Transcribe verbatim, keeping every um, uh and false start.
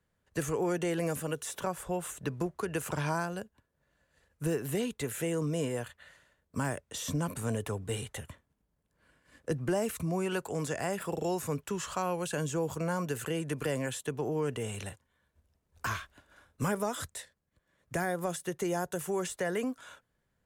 De veroordelingen van het strafhof, de boeken, de verhalen. We weten veel meer, maar snappen we het ook beter? Het blijft moeilijk onze eigen rol van toeschouwers en zogenaamde vredebrengers te beoordelen. Ah, maar wacht. Daar was de theatervoorstelling